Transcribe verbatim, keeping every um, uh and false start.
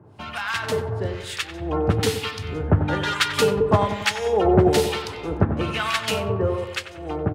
Looking for more, young and old.